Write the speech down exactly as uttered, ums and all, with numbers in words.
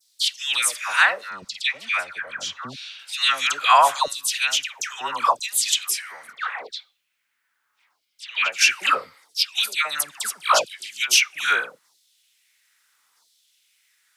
die nur das Verhalten, die Denkweise der Menschen, sondern wird auch von sozialen Strukturen und Institutionen geprägt. Zum Beispiel Schule. Schule ist ein ganz gutes Beispiel. Wie wird Schule